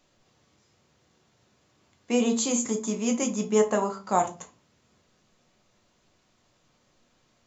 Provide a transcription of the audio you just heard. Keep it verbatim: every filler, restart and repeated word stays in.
перечислите виды дебетовых карт